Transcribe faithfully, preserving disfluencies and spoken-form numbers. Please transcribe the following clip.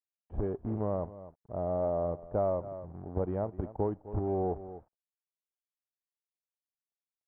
че има а, така, вариант, при който